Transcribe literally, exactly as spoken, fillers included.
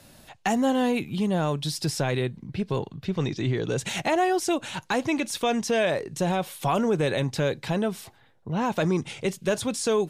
And then I, you know, just decided people people need to hear this. And I also, I think it's fun to to have fun with it and to kind of laugh. I mean, it's that's what's so